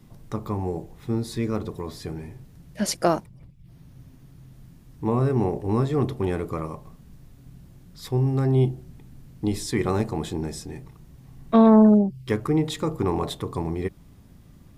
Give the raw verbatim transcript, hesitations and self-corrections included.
たかも噴水があるところっすよね。確か。まあでも同じようなとこにあるからそんなに日数いらないかもしれないですね。ああ、逆に近くの街とかも見れる。